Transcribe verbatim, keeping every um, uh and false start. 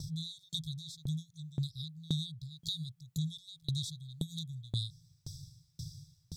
ಪ್ರದೇಶಗಳು ಇಂದಿನ ಆಗ್ನೇಯ ಢಾಕಾ ಮತ್ತು ಕುಮಿಲ್ಲಾ ಪ್ರದೇಶಗಳನ್ನು ಒಳಗೊಂಡಿವೆ.